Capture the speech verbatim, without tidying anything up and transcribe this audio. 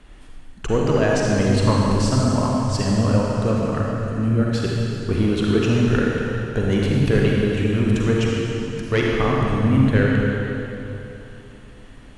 Toward the last, he made his home with his son-in-law, Samuel L. Gouverneur of New York City, where he was originally buried, but in eighteen thirty he was removed to Richmond with great pomp and reiterred